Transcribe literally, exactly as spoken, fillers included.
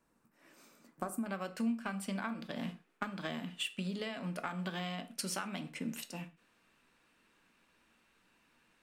Was man aber tun kann, sind andere, andere Spiele und andere Zusammenkünfte.